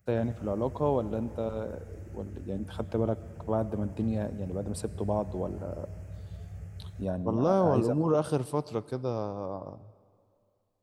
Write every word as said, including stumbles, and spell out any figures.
يعني في العلاقة، ولا انت ولا يعني انت خدت بالك بعد ما الدنيا، يعني بعد ما سبتوا بعض، ولا يعني والله ع- هو عايز الأمور افهم. آخر فترة كده